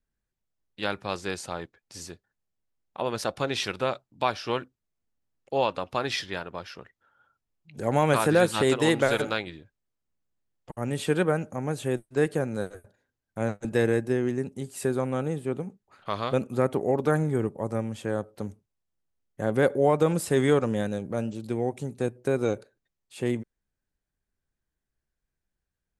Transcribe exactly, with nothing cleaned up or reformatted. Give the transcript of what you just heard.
yelpazeye sahip dizi. Ama mesela Punisher'da başrol o adam. Punisher yani başrol. Ama mesela Sadece zaten onun şeyde ben üzerinden gidiyor. Punisher'ı ben ama şeydeyken de yani Daredevil'in ilk sezonlarını izliyordum. Haha. Ben zaten oradan görüp adamı şey yaptım. Ya ve o adamı seviyorum yani. Bence The Walking Dead'te de şey